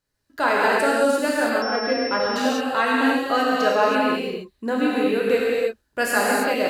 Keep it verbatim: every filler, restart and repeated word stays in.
कायद्याचो दुसऱ्या क्रमांकाचेर आशिल्लो आयमन अल जवाहिरीन नवी व्हिडिओ टेप प्रसारीत केल्या.